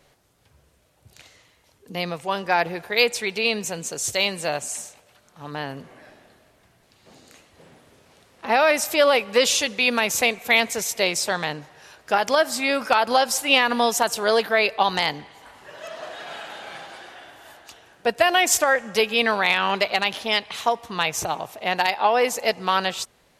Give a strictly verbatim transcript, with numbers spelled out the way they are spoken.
In the name of one God who creates, redeems, and sustains us. Amen. I always feel like this should be my Saint Francis Day sermon. God loves you. God loves the animals. That's really great. Amen. But then I start digging around and I can't help myself. And I always admonish